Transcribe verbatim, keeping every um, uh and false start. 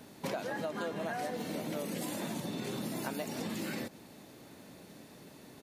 Cả con rau thơm các bạn nhé, thơm ăn đấy.